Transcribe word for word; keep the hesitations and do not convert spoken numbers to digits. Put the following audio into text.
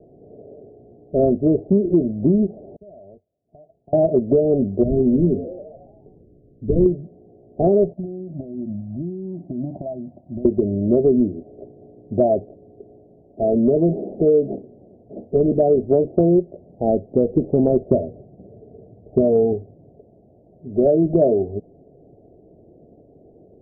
And you'll see if these cells are again brand new. They honestly, they do look like they've been never used. But I never heard anybody's work for it. I tested for myself. So there you go.